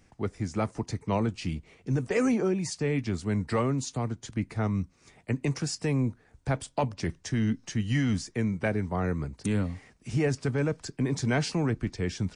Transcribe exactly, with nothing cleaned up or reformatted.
with his love for technology in the very early stages when drones started to become an interesting, perhaps, object to, to use in that environment. Yeah. He has developed an international reputation